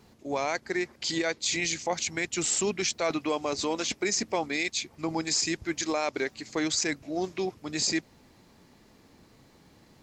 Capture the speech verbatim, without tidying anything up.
o Acre, que atinge fortemente o sul do estado do Amazonas, principalmente no município de Lábrea, que foi o segundo município